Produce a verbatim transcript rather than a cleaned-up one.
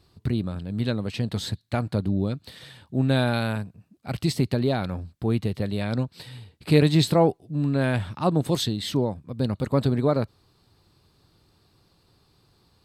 prima, nel millenovecentosettantadue, un artista italiano, un poeta italiano, che registrò un album, forse il suo, va bene, per quanto mi riguarda,